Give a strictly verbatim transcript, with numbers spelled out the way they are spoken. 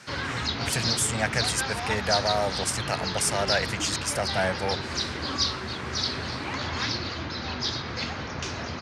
Přednostní nějaké příspěvky dává vlastně ta ambasáda i ten český stát najevo.